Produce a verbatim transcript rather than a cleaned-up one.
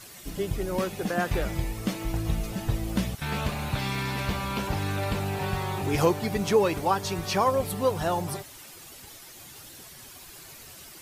Teaching the horse to back up. We hope you've enjoyed watching Charles Wilhelm's